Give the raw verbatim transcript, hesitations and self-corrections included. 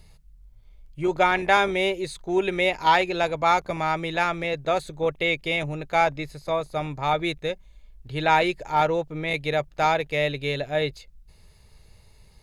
युगाण्डामे इसकुलमे आगि लगबाक मामिलामे दस गोटेकेँ हुनका दिससँ सम्भावित ढिलाइक आरोपमे गिरफ्तार कयल गेल अछि।